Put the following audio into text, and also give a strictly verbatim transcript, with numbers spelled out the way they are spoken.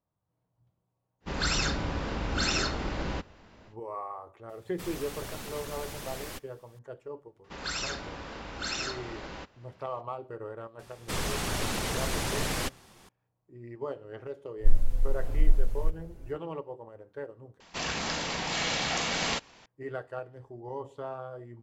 Buah, claro. Sí, sí, yo por ejemplo una vez en Valencia comí un cachopo por un taco y no estaba mal, pero era una carne era pequeña y bueno, el resto bien. Pero aquí te ponen, yo no me lo puedo comer entero, nunca. Y la carne jugosa y